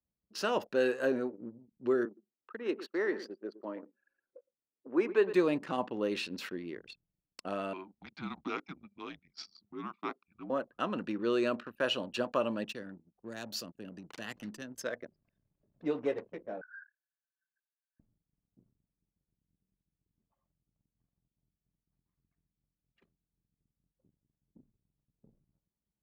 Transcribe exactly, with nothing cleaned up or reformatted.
self, but I mean, we're pretty experienced at this point. We've been doing compilations for years. Uh, Uh, we did it back in the nineties, as a matter of fact, you know what? I'm gonna be really unprofessional, jump out of my chair and grab something. I'll be back in ten seconds. You'll get a kick out of